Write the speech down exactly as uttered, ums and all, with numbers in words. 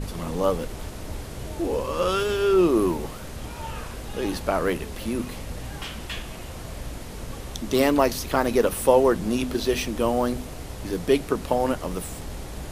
I love it. Whoa! Look, he's about ready to puke. Dan likes to kind of get a forward knee position going. He's a big proponent of the